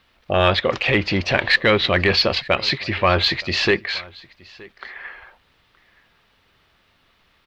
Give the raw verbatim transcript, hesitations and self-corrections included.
Uh, it's got a K T tax code, so I guess that's about sixty-five, sixty-six.